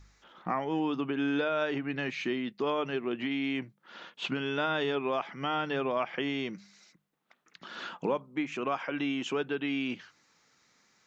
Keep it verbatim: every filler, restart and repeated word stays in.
أعوذ بالله من الشيطان الرجيم بسم الله الرحمن الرحيم رب اشرح لي صدري